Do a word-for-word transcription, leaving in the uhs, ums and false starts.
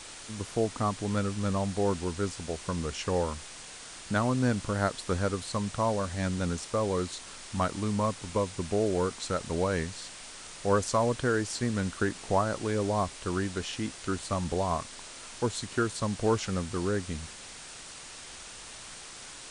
The full complement of men on board were visible from the shore. Now and then perhaps the head of some taller hand than his fellows might loom up above the bulwarks at the waist, or a solitary seaman creep quietly aloft to reeve a sheet through some block, or secure some portion of the rigging.